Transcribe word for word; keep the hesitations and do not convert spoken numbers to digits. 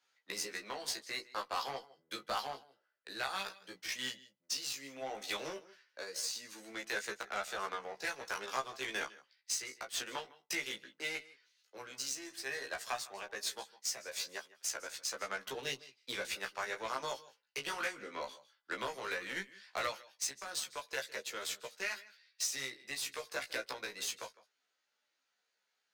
Les événements, c'était un par an, deux par an. Là, depuis dix-huit mois environ, euh, si vous vous mettez à, fait, à faire un inventaire, on terminera à vingt et une heures. C'est absolument terrible. Et on le disait, vous savez, la phrase qu'on répète souvent, ça va finir, ça va, ça va mal tourner, il va finir par y avoir un mort. Eh bien, on l'a eu, le mort. Le mort, on l'a eu. Alors, c'est pas un supporter qui a tué un supporter, c'est des supporters qui attendaient des supporters.